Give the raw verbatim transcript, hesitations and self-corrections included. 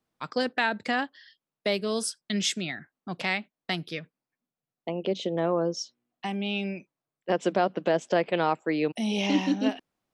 chocolate babka, bagels, and schmear. Okay? Thank you. And get you Noah's. I mean... That's about the best I can offer you. Yeah. That,